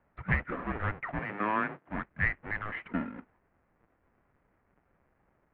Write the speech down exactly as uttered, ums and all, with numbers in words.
eight hundred twenty-nine point eight meters tall.